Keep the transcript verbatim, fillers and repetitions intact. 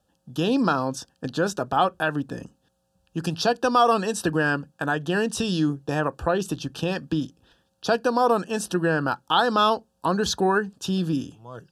game mounts, and just about everything. You can check them out on Instagram, and I guarantee you they have a price that you can't beat. Check them out on Instagram at imount underscore TV.